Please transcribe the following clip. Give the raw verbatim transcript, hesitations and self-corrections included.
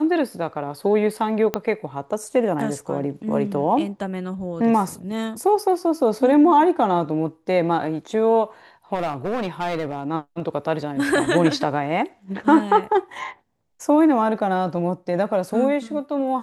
ンゼルスだからそういう産業が結構発達してるじゃないですか、確かに。割、うん。エ割と。ンタメの方でまあ、そすよね。そうそうそうそう、それもありかなと思って、まあ一応、ほら、ゴーに入ればなんとかってあるじゃないですか、ゴーに従え。はい。そういうのもあるかなと思って、だからそういう仕うん。事も